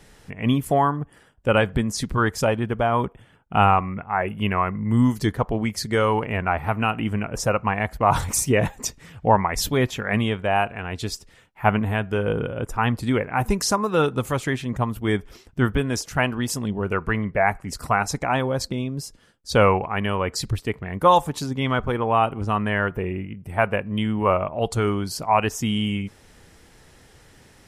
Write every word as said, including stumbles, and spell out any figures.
in any form that I've been super excited about. Um, I, you know, I moved a couple weeks ago and I have not even set up my Xbox yet or my Switch or any of that. And I just haven't had the time to do it. I think some of the, the frustration comes with, there have been this trend recently where they're bringing back these classic iOS games. So I know like Super Stickman Golf, which is a game I played a lot, it was on there. They had that new uh, Alto's Odyssey.